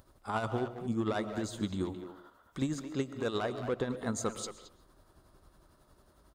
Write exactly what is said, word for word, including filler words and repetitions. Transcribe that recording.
I hope you like this video. Please click the like button and subscribe.